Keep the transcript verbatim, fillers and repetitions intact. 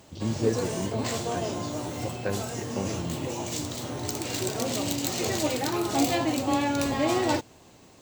dizaines de migrants assis sur un portail qui est enjolivé.